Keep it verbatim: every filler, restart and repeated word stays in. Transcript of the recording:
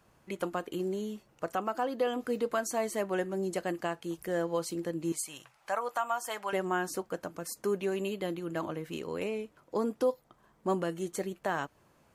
di tempat ini. Pertama kali dalam kehidupan saya, saya boleh menginjakkan kaki ke Washington D C. Terutama saya boleh masuk ke tempat studio ini dan diundang oleh V O A untuk membagi cerita.